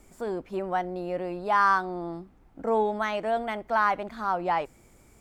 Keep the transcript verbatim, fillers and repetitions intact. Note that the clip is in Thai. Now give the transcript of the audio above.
สื่อพิมพ์วันนี้หรือยังรู้ไหมเรื่องนั้นกลายเป็นข่าวใหญ่